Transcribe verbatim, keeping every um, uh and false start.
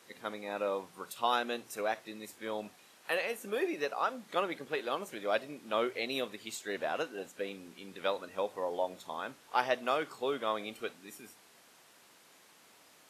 coming out of retirement to act in this film. And it's a movie that, I'm going to be completely honest with you, I didn't know any of the history about it, that it's been in development hell for a long time. I had no clue going into it that this is